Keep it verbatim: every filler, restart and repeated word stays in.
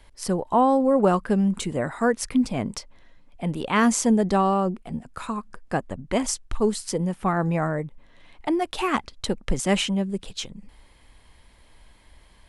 So all were welcome to their heart's content, and the ass and the dog and the cock got the best posts in the farmyard, and the cat took possession of the kitchen.